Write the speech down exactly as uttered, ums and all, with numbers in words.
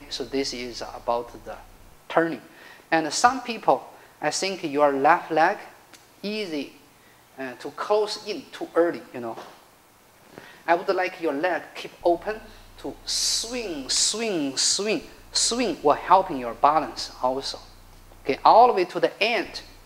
So this is about the turning. And some people, I think your left leg easy uh, to close in too early, you know. I would like your leg keep open to swing, swing, swing. Swing while helping your balance also. Okay, all the way to the end.